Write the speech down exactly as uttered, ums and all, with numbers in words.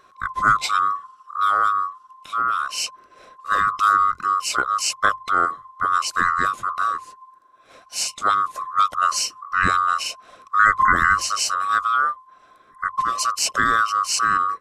Approaching, knowing, curious, they gain insurance spectre as they afterlife. Strength, weakness, beingness, not ways as an ever. Replace it spears and sin,